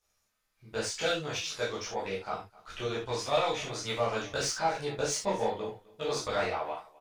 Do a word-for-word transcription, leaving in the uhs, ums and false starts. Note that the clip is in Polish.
Bezczelność tego człowieka, który pozwalał się znieważać bezkarnie bez powodu, rozbrajała.